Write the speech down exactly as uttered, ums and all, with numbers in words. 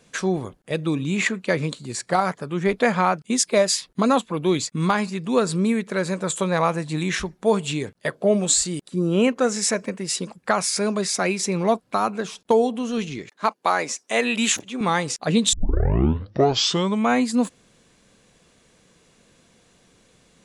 Chuva é do lixo que a gente descarta do jeito errado e esquece. Manaus produz mais de duas mil e trezentas toneladas de lixo por dia. É como se quinhentas e setenta e cinco caçambas saíssem lotadas todos os dias. Rapaz, é lixo demais. A gente passando, mas não